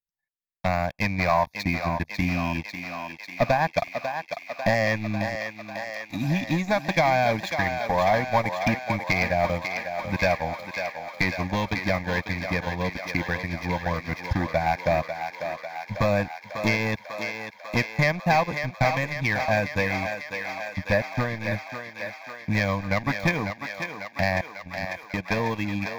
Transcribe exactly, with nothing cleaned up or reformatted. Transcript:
uh, in the off season to be a backup. And he, he's not the guy I would scream for. I want to keep Kincaid out of the Devils. He's a little bit younger. I think he'd give him a little bit cheaper. I think he's a little more of a true backup. But if if Cam Talbot can come in here as a veteran, you know, number two, and the ability